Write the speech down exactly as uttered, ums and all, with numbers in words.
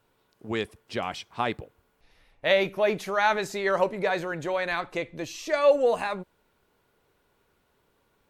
with Josh Heupel. Hey, Clay Travis here. Hope you guys are enjoying Outkick the show. We'll have